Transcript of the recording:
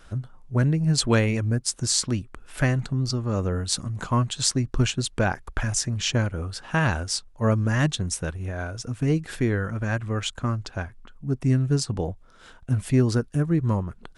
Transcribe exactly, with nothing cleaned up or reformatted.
Wending his way amidst the sleep, phantoms of others, unconsciously pushes back passing shadows, has, or imagines that he has, a vague fear of adverse contact with the invisible, and feels at every moment